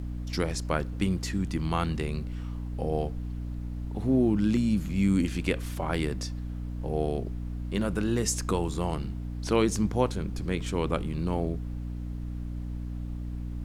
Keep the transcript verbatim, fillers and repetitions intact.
stressed by being too demanding, or who will leave you if you get fired, or you know, the list goes on. So it's important to make sure that you know